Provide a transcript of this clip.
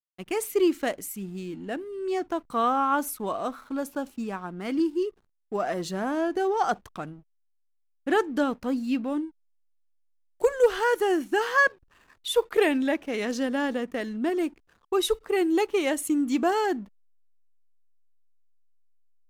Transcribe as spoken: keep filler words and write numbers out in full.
كسر فأسه لم يتقاعس وأخلص في عمله وأجاد وأتقن. رد طيب: كل هذا الذهب؟ شكرا لك يا جلالة الملك، وشكرا لك يا سندباد.